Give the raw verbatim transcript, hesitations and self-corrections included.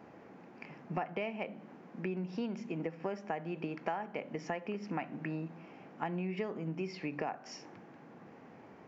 but there had been hints in the first study data that the cyclist might be unusual in these regards.